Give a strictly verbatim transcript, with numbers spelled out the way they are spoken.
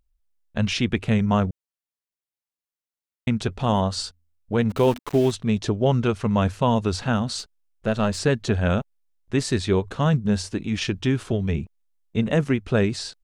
and she became my wife. It came to pass, when God caused me to wander from my father's house, that I said to her, This is your kindness that you should do for me. In every place,